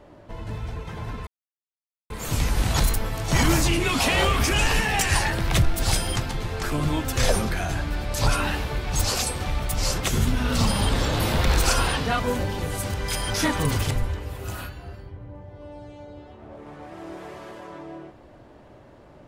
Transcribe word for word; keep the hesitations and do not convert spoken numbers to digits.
Double kill. Triple kill.